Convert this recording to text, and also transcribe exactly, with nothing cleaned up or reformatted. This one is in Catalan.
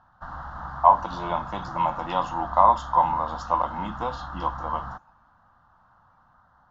Altres eren fets de materials locals com les estalagmites i el travertí.